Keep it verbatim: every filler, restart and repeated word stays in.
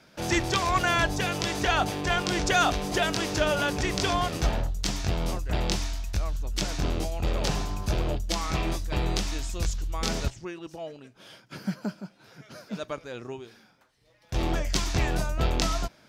Cicciona, Gianluca, Gianluca, Gianluca, la Cicciona. That's really bony. Es la parte del rubio.